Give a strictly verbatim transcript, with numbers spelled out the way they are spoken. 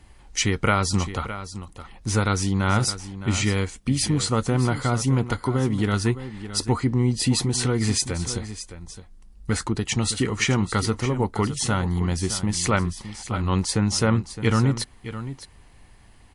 Vše je prázdnota. Zarazí nás, že v Písmu svatém nacházíme takové výrazy zpochybňující smysl existence. Ve skutečnosti ovšem kazatelovo kolísání mezi smyslem a nonsensem ironicky